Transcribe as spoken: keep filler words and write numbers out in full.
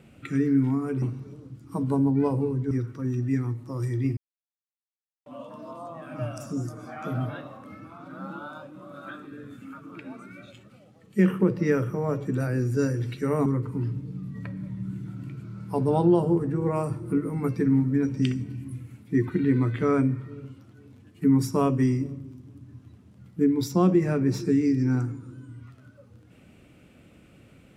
الكريم وآله عظم الله وجوه الطيبين الطاهرين. إخوتي أخواتي الأعزاء الكرام لكم، عظم الله أجور الأمة المؤمنة في كل مكان بمصاب بمصابها بسيدنا